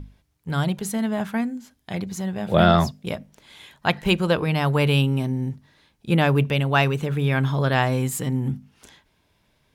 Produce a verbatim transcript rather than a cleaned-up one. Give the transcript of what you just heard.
ninety percent of our friends, eighty percent of our friends. Wow. Yeah. Like people that were in our wedding and, you know, we'd been away with every year on holidays and